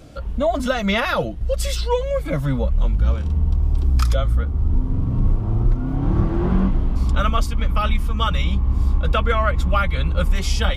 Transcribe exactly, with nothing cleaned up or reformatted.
No one's letting me out. What is wrong with everyone? I'm going. Going for it. And I must admit, value for money, a W R X wagon of this shape